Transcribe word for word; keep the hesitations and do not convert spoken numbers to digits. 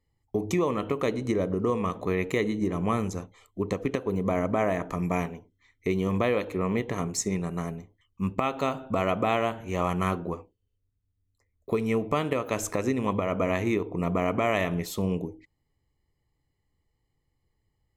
Ukiwa unatoka jiji la Dodoma kuelekea jiji la Mwanza, utapita kwenye barabara ya Pambani yenye umbali wa kilomita hamsini na nane mpaka barabara ya Wanagwa. Kwenye upande wa kaskazini mwa barabara hiyo kuna barabara ya Misungwi.